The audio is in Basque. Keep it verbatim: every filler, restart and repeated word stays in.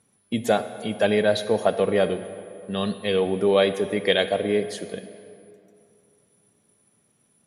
Hitza italierazko jatorria du, non edo gudua hitzetik erakarri zuten.